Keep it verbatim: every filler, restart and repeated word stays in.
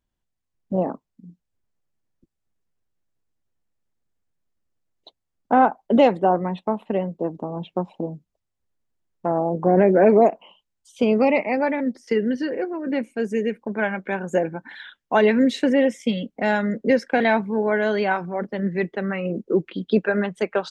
É. Ah, deve dar mais para a frente, deve dar mais para a frente. Ah, agora, agora, sim, agora, agora é muito cedo, mas eu, eu devo fazer, devo comprar na pré-reserva. Olha, vamos fazer assim. Hum, eu se calhar vou agora ali à Vorten ver também o que equipamentos é que eles